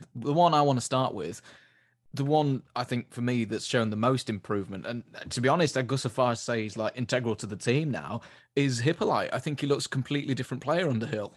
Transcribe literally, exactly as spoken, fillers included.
the one I want to start with, the one I think for me that's shown the most improvement, and to be honest, I go so far as to say he's like integral to the team now, is Hippolyte. I think he looks a completely different player under Hill.